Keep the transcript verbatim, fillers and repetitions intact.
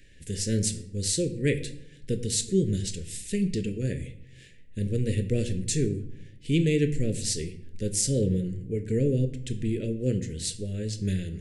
This answer was so great that the schoolmaster fainted away, and when they had brought him to, he made a prophecy that Solomon would grow up to be a wondrous wise man.